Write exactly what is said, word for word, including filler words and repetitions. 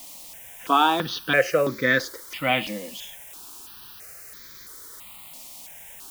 Five special guest treasures.